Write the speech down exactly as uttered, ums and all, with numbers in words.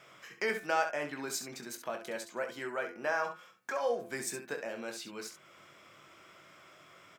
If not, and you're listening to this podcast right here, right now, go visit the M S U S